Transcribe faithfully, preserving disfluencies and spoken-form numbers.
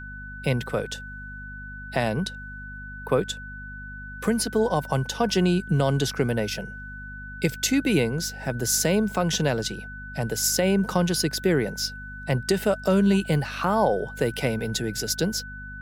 end quote. And, quote, principle of ontogeny non-discrimination. If two beings have the same functionality and the same conscious experience and differ only in how they came into existence,